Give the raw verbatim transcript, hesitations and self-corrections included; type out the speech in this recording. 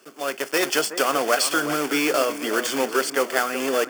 like, if they had just done a Western movie of the original Briscoe County, like,